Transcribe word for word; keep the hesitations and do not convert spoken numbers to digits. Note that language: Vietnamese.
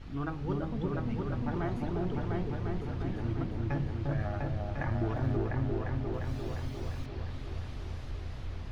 nó đang hút, đang hút, đang hút, đang thoải mái, thoải mái, thoải mái, thoải mái, chỉ là mình mất đang đang buồn, đang buồn, đang buồn, đang buồn.